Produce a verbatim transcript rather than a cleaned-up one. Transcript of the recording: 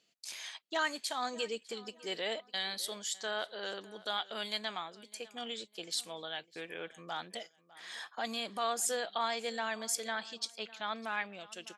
Yani çağın gerektirdikleri, eee, sonuçta, eee, bu da önlenemez bir teknolojik gelişme olarak görüyorum ben de. Hani, bazı aileler mesela hiç ekran vermiyor